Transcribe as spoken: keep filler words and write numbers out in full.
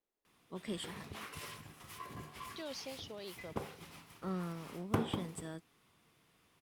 我可以选很多，就先说一个吧。嗯，我会选择